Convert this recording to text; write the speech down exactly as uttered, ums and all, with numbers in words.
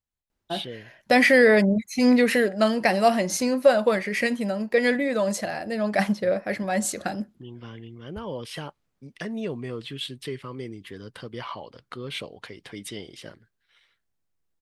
是。但是你一听就是能感觉到很兴奋，或者是身体能跟着律动起来那种感觉，还是蛮喜欢的。明白明白。那我下，哎，你有没有就是这方面你觉得特别好的歌手可以推荐一下呢？